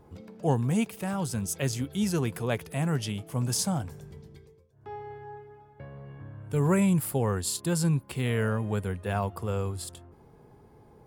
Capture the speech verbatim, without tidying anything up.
or make thousands as you easily collect energy from the sun. The rainforest doesn't care whether Dow closed.